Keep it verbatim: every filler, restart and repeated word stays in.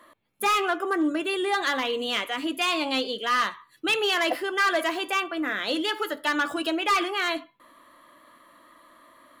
แจ้งแล้วก็มันไม่ได้เรื่องอะไรเนี่ยจะให้แจ้งยังไงอีกล่ะไม่มีอะไรคืบหน้าเลยจะให้แจ้งไปไหนเรียกผู้จัดการมาคุยกันไม่ได้หรือไง